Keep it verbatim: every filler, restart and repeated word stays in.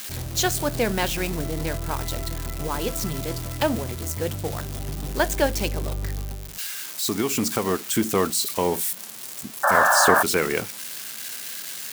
Just what they're measuring within their project, why it's needed, and what it is good for. Let's go take a look. So the oceans cover two-thirds of Earth's surface area.